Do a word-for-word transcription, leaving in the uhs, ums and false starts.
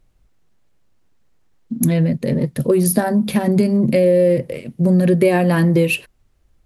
Evet, evet. O yüzden kendin e, bunları değerlendir.